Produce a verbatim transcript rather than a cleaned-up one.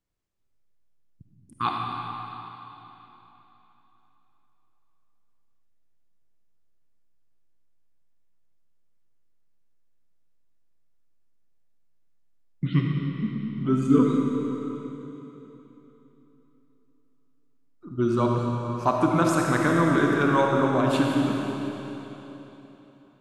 ع- بالظبط. بالظبط، حطيت نفسك مكانهم، لقيت ايه الرعب اللي هم عايشين فيه ده.